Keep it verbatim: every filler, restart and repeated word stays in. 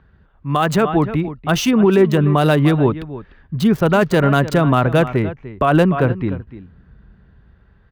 माझ्या पोटी अशी मुले जन्माला येवोत जी सदाचरणाच्या मार्गाचे पालन करतील.